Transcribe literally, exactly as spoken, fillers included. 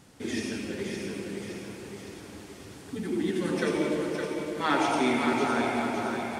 Tudjuk, hogy itt van csak másképp,